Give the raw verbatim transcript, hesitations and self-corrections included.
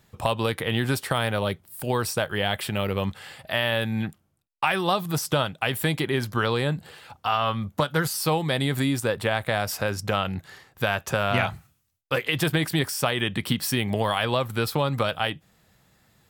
public, and you're just trying to like force that reaction out of them. And I love the stunt. I think it is brilliant. Um, but there's so many of these that Jackass has done that uh, yeah. like it just makes me excited to keep seeing more. I loved this one, but I